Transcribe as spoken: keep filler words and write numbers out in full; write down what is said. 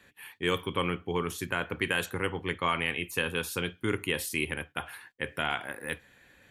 Ja jotkut on nyt puhunut sitä, että pitäisikö republikaanien itse asiassa nyt pyrkiä siihen, että, että, että